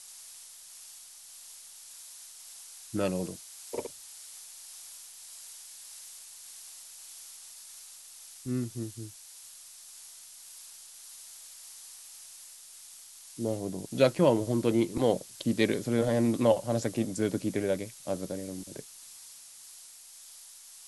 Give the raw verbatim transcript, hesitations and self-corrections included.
なるほど。うん、うん、うん。なるほど。じゃあ今日はもう本当にもう聞いてる。それら辺の話だけずっと聞いてるだけ。預かりのまで。